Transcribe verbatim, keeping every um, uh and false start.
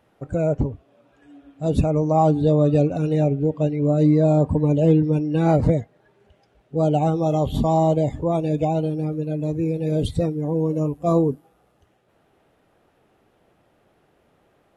وبركاته. أسأل الله عز وجل أن يرزقني وإياكم العلم النافع والعمل الصالح، وأن يجعلنا من الذين يستمعون القول